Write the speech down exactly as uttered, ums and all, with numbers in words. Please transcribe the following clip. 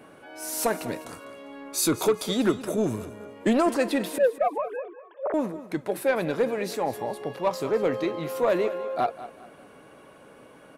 cinq mètres. Ce croquis le prouve. Une autre étude fait prouve que pour faire une révolution en France, pour pouvoir se révolter, il faut aller à